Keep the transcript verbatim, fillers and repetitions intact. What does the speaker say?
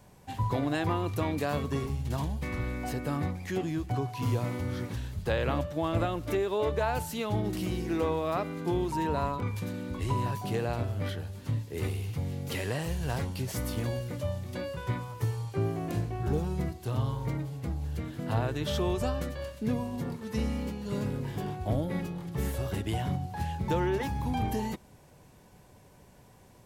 qu'on aime en t'en garder, non, c'est un curieux coquillage, tel un point d'interrogation qui l'aura posé là. Et à quel âge? Et quelle est la question? Le temps a des choses à nous dire, on ferait bien de l'écouter.